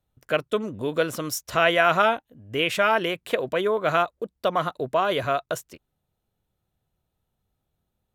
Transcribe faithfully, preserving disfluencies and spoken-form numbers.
कर्तुं गूगल् संस्थायाः देशालेख्य उपयोगः उत्तमः उपायः अस्ति।